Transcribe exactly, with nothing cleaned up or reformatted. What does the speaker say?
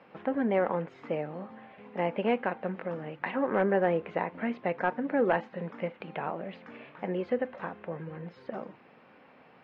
I got them when they were on sale, and I think I got them for like, I don't remember the exact price, but I got them for less than fifty dollars. And these are the platform ones, so